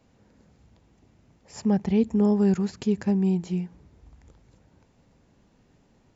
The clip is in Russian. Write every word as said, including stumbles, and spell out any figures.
смотреть новые русские комедии